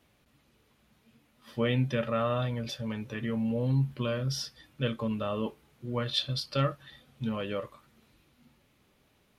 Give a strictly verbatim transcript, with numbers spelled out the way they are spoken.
Fue enterrada en el Cementerio Mount Pleasant del Condado Westchester, Nueva York.